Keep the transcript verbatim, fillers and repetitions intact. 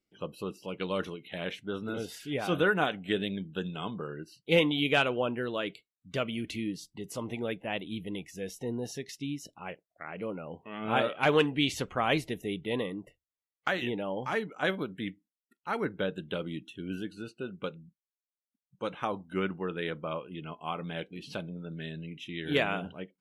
club, so it's like a largely cash business. Yeah. So they're not getting the numbers. And you got to wonder, like, W two's, did something like that even exist in the sixties? I I don't know. Uh, I, I wouldn't be surprised if they didn't. I you know I I would be I would bet the W two's existed, but but how good were they about, you know, automatically sending them in each year? Yeah. And like